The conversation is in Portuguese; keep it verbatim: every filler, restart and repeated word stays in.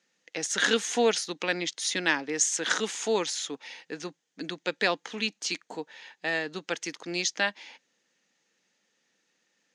esse reforço do plano institucional, esse reforço do, do papel político uh, do Partido Comunista